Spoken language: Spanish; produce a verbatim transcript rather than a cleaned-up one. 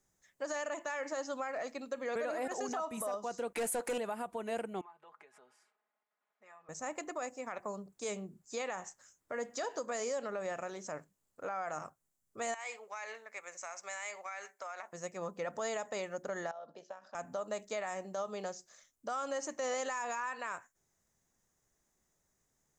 No sabe restar, no sabe sumar, el que no terminó Pero con el es proceso. Una pizza vos. Cuatro quesos que le vas a poner nomás dos quesos. Dios, ¿sabes que te puedes quejar con quien quieras? Pero yo tu pedido no lo voy a realizar, la verdad. Me da igual lo que pensás, me da igual todas las pizzas que vos quieras. Puedes ir a pedir en otro lado, en Pizza Hut, donde quieras, en Domino's, donde se te dé la gana.